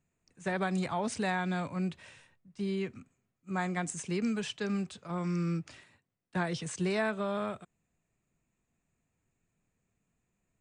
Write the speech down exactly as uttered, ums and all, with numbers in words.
selber nie auslerne und die mein ganzes Leben bestimmt, ähm, da ich es lehre.